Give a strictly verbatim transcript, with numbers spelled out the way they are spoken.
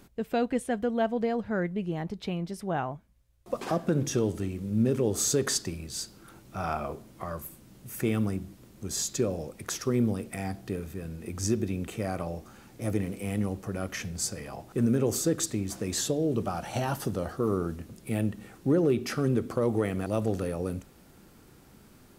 The focus of the Leveldale herd began to change as well. Up until the middle sixties, uh, our family was still extremely active in exhibiting cattle, having an annual production sale. In the middle sixties, they sold about half of the herd and really turned the program at Leveldale. And